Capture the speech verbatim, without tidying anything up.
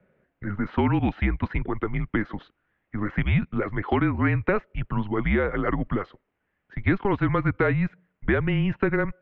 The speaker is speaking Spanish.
desde solo doscientos cincuenta mil pesos y recibir las mejores rentas y plusvalía a largo plazo. Si quieres conocer más detalles, ve a mi Instagram